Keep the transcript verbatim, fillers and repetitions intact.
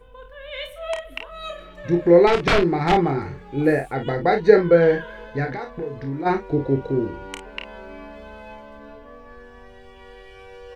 Dukplɔla John Mahama le agbagba dzem be yagakplɔ du la kokoko.